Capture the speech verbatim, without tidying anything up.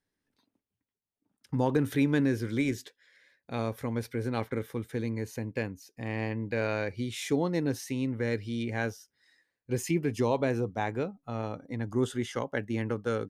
Morgan Freeman is released uh, from his prison after fulfilling his sentence. And uh, he's shown in a scene where he has received a job as a bagger uh, in a grocery shop at the end of the